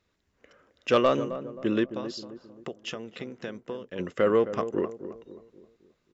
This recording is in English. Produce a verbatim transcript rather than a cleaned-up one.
Jalan Belibas, Po Chiak Keng Temple and Farrer Park Road.